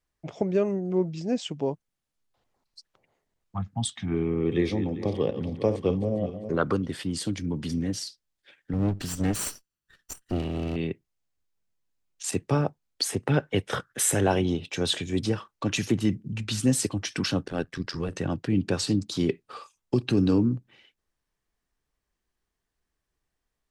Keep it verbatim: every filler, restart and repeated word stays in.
On prend bien le mot business ou pas? Moi, je pense que les gens n'ont pas, vra- n'ont pas vraiment la bonne définition du mot business. Le mot business, c'est c'est pas, c'est pas être salarié. Tu vois ce que je veux dire? Quand tu fais des- du business, c'est quand tu touches un peu à tout. Tu vois, tu es un peu une personne qui est autonome